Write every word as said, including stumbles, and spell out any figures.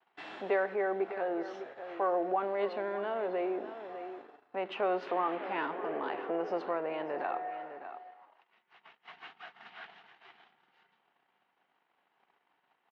they're here because for one reason or another they they chose the wrong path in life, and this is where they ended up.